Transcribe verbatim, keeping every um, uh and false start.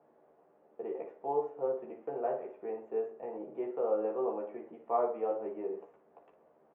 but it exposed her to different life experiences and it gave her a level of maturity far beyond her years.